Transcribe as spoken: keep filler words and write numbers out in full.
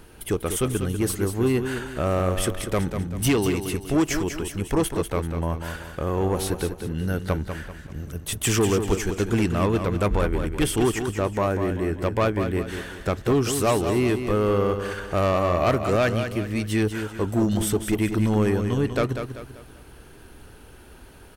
Особенно если вы э, все-таки там делаете почву, то есть не просто там э, у вас это там тяжелая почва, это глина, а вы там добавили песочку, добавили, добавили там тоже золы, э, э, органики в виде гумуса, перегноя, ну и так далее.